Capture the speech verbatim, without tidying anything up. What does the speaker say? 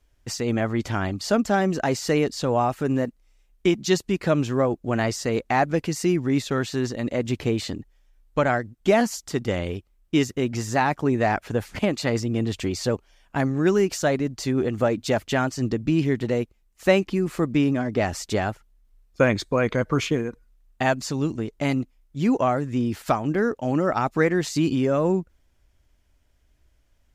the same every time. Sometimes I say it so often that it just becomes rote when I say advocacy, resources, and education. But our guest today is exactly that for the franchising industry. So I'm really excited to invite Jeff Johnson to be here today. Thank you for being our guest, Jeff. Thanks, Blake. I appreciate it. Absolutely. And you are the founder, owner, operator, C E O.